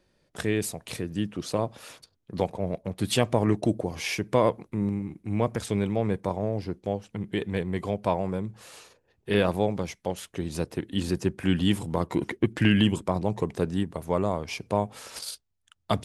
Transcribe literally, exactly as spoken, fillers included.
Prêt, sans crédit, tout ça. Donc, on, on te tient par le cou, quoi. Je sais pas, hum, moi, personnellement, mes parents, je pense, mes, mes- mes grands-parents même, et avant, bah, je pense qu'ils étaient, ils étaient plus libres, bah, que- que- plus libres, pardon, comme tu as dit, bah voilà, je sais pas, un